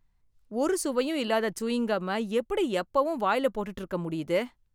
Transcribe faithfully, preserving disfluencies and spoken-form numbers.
ஒரு சுவையும் இல்லாத சூயிங் கம்ம எப்படி எப்பவும் வாயில போட்டுட்டு இருக்க முடியுது?